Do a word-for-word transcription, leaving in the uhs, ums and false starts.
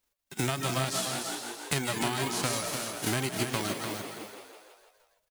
Nonetheless, in the minds of many people